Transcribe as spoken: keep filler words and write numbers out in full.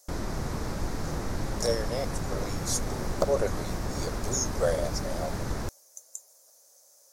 Their next release will reportedly be a bluegrass album.